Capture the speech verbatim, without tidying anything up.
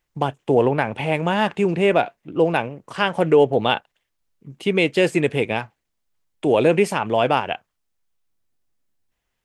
บัตรตั๋วโรงหนังแพงมากที่กรุงเทพอะโรงหนังข้างคอนโดผมอะที่เมเจอร์ซีนิเพ็กนะตั๋วเริ่มที่สามร้อยบาทอะ